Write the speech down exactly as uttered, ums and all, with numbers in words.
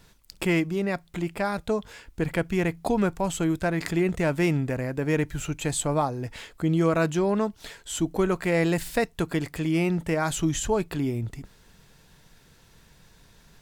che viene applicato per capire come posso aiutare il cliente a vendere, ad avere più successo a valle. Quindi io ragiono su quello che è l'effetto che il cliente ha sui suoi clienti.